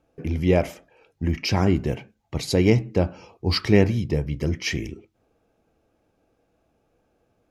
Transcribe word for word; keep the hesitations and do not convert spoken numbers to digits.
il vierv lütschaider per sajetta o sclerida vid il tschêl.